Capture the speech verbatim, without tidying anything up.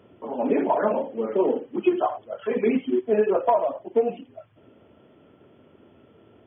我没保证我我说我不去找去，所以媒体对这个报道不公平的。